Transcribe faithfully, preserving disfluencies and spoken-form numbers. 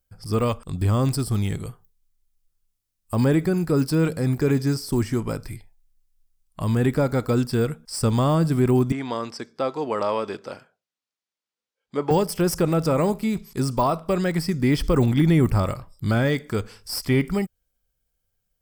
जरा ध्यान से सुनिएगा। American culture encourages sociopathy. America का कल्चर समाज विरोधी मानसिकता को बढ़ावा देता है। मैं बहुत स्ट्रेस करना चाह रहा हूं कि इस बात पर मैं किसी देश पर उंगली नहीं उठा रहा, मैं एक स्टेटमेंट